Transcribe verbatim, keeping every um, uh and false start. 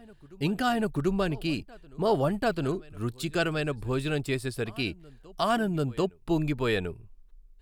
ఇంకా ఆయన కుటుంబానికి మా వంటతను రుచికరమైన భోజనం చేసేసరికి ఆనందంతో పొంగిపోయాను.